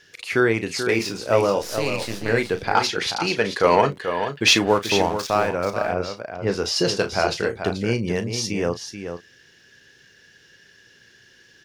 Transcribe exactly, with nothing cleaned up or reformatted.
Curated Spaces L L C. She's married to Pastor Stephen Cohen, who she works alongside of as his assistant pastor at Dominion C L C.